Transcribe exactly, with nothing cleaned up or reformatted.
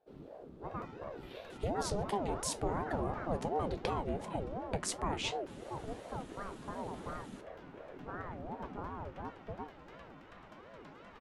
He's looking at Sparkle with a meditative expression.